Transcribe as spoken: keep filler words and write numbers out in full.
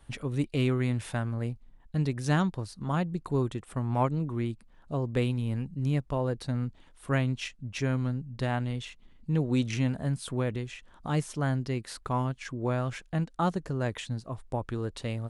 of the Aryan family, and examples might be quoted from modern Greek, Albanian, Neapolitan, French, German, Danish, Norwegian and Swedish, Icelandic, Scotch, Welsh, and other collections of popular tales.